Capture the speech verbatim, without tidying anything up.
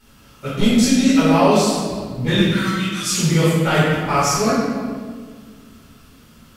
A Team City allows many parameters to be of type password.